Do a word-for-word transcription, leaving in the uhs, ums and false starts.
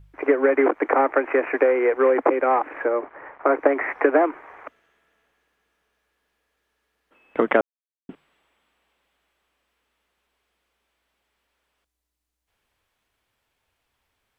to get ready with the conference yesterday, it really paid off. So uh, thanks to them. Okay.